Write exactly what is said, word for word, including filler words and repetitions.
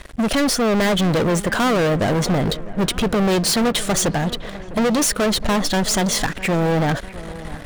The councillor imagined it was the cholera that was meant, which people made so much fuss about, and the discourse passed off satisfactorily enough.